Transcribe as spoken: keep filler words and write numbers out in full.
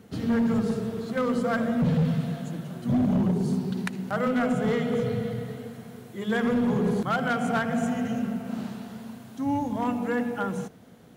Senators Shehu Sani, two votes. Haruna Said, eleven votes. Malam Sani Sidi, two hundred